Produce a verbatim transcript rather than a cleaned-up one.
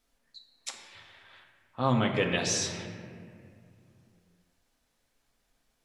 Oh my goodness.